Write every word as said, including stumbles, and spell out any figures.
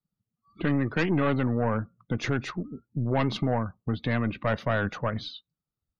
During the Great Northern War, the church once more was damaged by fire twice.